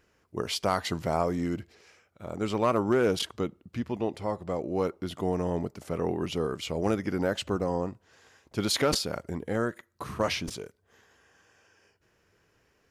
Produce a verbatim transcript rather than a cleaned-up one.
where stocks are valued. Uh, there's a lot of risk, but people don't talk about what is going on with the Federal Reserve. So I wanted to get an expert on to discuss that, and Eric crushes it.